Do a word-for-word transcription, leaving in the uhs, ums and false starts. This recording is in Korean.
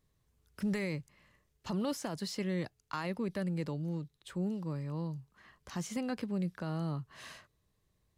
근데 밤로스 아저씨를 알고 있다는 게 너무 좋은 거예요. 다시 생각해보니까